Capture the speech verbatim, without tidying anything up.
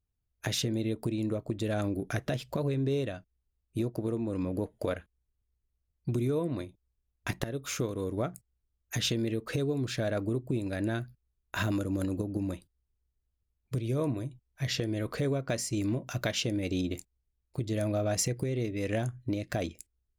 ashemereire kurindwa kugira ngu atahikwaho embeera y'okubura omurimo gw'okukora. Buri omwe atari kushororwa ashemereire kuheebwa omushaara gurikwingana aha murimo nigwo gumwe. Buri omwe ashemereire kuheebwa akasiimo akashemereire kugira ngu abaase kwereeberera n'eka ye.